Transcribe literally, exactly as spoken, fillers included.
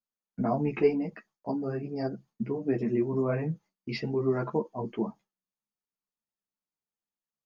Naomi Kleinek ondo egina du bere liburuaren izenbururako hautua.